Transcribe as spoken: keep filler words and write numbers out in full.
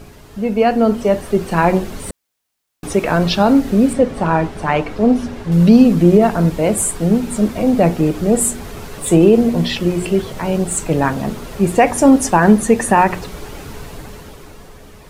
Wir werden uns jetzt die Zahlen anschauen. Diese Zahl zeigt uns, wie wir am besten zum Endergebnis zehn und schließlich eins gelangen. Die sechsundzwanzig sagt,